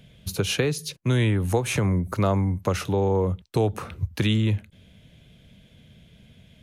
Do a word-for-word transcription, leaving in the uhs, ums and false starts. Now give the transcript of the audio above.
девяносто шесть. Ну и, в общем, к нам пошло топ три